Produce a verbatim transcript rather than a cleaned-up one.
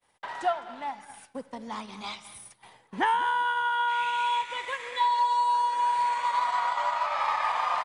Don't mess with the lioness. No!